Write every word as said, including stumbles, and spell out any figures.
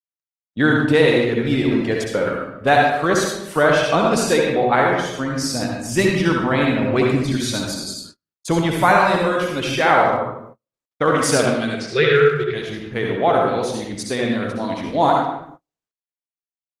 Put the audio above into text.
Your day immediately gets better. That crisp, fresh, unmistakable Irish Spring scent zings your brain and awakens your senses. So when you finally emerge from the shower, thirty-seven minutes later, because you pay the water bill so you can stay in there as long as you want,